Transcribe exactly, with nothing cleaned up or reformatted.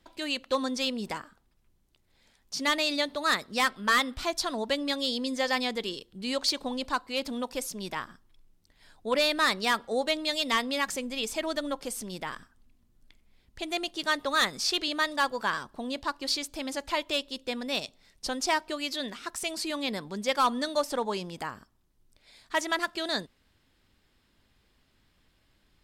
학교 입도 문제입니다. 지난해 일 년 동안 약 만 팔천오백 명의 이민자 자녀들이 뉴욕시 공립학교에 등록했습니다. 올해에만 약 오백 명의 난민 학생들이 새로 등록했습니다. 팬데믹 기간 동안 십이만 가구가 공립학교 시스템에서 탈퇴했기 때문에 전체 학교 기준 학생 수용에는 문제가 없는 것으로 보입니다. 하지만 학교는